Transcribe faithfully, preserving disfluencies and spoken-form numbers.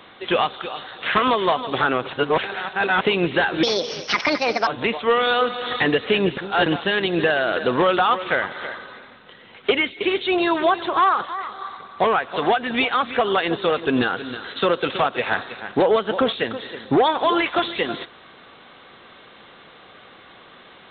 to us from Allah subhanahu wa ta'ala things that we have concerns about this world and the things concerning the, the world after. It is teaching you what to ask. Alright, so what did we ask Allah in Surah Al-Nas, Surah Al-Fatiha? What was the question? One only question.